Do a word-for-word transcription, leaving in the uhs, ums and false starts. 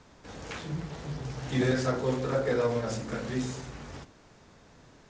Y de esa contra queda una cicatriz.